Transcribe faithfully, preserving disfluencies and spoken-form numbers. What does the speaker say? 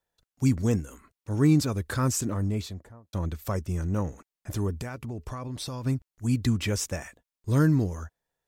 We win them. Marines are the constant our nation counts on to fight the unknown. And through adaptable problem solving, we do just that. Learn more